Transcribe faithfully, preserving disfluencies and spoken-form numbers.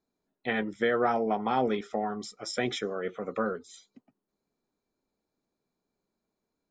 and Veeralammalli forms a sanctuary for the birds.